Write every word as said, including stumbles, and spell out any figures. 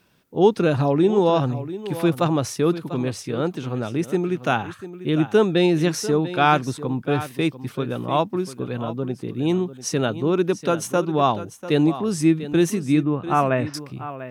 Outra é Raulino Orne, que foi farmacêutico, comerciante, jornalista e militar. Ele também exerceu cargos como prefeito de Florianópolis, governador interino, senador e deputado estadual, tendo inclusive presidido a Alesc.